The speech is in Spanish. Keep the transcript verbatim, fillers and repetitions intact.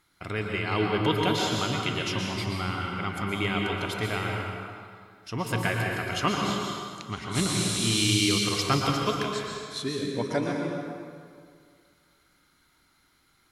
red de A V Podcast, ¿vale? Que ya somos una gran familia podcastera. Somos cerca de treinta personas, más o menos, y otros tantos podcasts. Sí, el podcast.